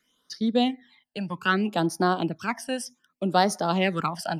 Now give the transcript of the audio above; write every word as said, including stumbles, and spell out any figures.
Betriebe im Programm ganz nah an der Praxis und weiß daher, worauf es ankommt.